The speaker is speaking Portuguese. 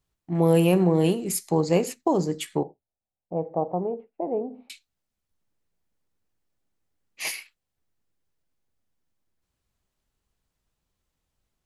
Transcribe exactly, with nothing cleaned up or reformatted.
Mãe é mãe, esposa é esposa, tipo, é totalmente diferente.